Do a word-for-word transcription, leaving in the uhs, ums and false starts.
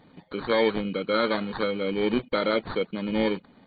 Auhindade äramusele oli Rita Rätset nomineeritud